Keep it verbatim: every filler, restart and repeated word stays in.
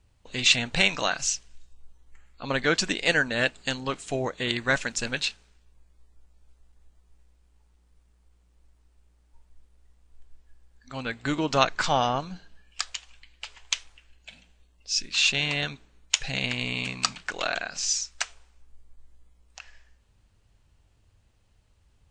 a champagne glass. I'm going to go to the internet and look for a reference image. I'm going to google dot com. Let's see, champagne glass.